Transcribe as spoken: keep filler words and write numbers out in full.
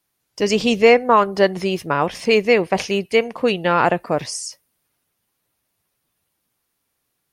Dydi hi ddim ond yn ddydd Mawrth heddiw, felly dim cwyno ar y cwrs.